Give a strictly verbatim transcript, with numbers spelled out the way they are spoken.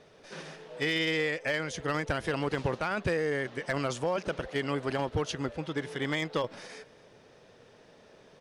E è sicuramente una fiera molto importante, è una svolta perché noi vogliamo porci come punto di riferimento